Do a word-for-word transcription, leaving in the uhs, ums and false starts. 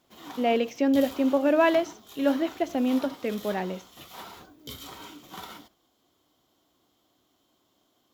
la elección de los tiempos verbales y los desplazamientos temporales.